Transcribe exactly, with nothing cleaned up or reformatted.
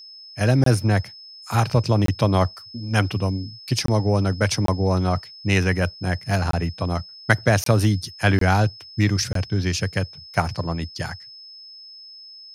elemeznek, ártatlanítanak, nem tudom, kicsomagolnak, becsomagolnak, nézegetnek, elhárítanak. Meg persze az így előállt vírusfertőzéseket kártalanítják.